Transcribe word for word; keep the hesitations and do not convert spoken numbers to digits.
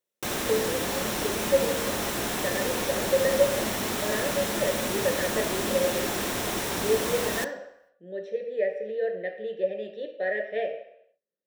देखिए ना, मुझे भी असली और नकली गहने की परख है।